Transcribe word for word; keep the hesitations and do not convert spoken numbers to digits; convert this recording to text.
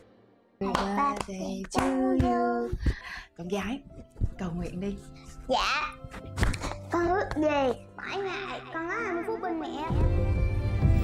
Birthday to you. Con gái, cầu nguyện đi. Dạ. Con ước gì mỗi ngày con có hai mươi phút bên mẹ.